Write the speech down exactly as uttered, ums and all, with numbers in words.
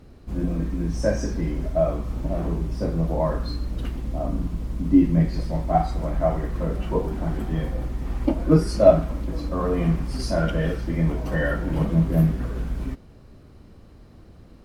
the necessity of uh, the seven noble arts um, indeed makes us more classical in how we approach what we're trying to do. Let's, uh, it's early and it's a Saturday, let's begin with prayer and we'll jump in.